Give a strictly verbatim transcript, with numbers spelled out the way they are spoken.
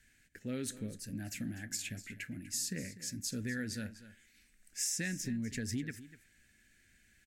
close quotes, and that's from Acts chapter twenty-six. And so there is a sense in which, as he def-